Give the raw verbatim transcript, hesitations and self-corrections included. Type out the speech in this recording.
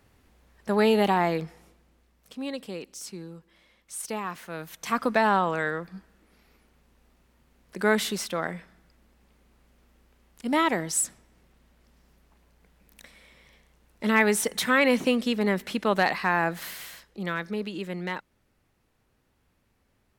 The way that I communicate to staff of Taco Bell or the grocery store. It matters. And I was trying to think even of people that have, you know, I've maybe even met